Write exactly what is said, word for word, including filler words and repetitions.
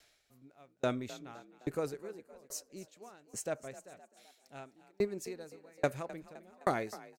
of the Mishnah, because it really quotes each one step by step. Um, you can even see it as a way of helping to memorize